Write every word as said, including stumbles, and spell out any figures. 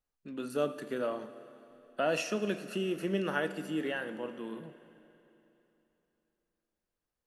بالظبط كده اه. فالشغل في في منه حاجات كتير يعني برضو.